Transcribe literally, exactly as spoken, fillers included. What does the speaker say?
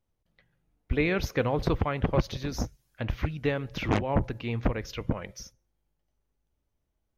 Players can also find hostages and free them throughout the game for extra points.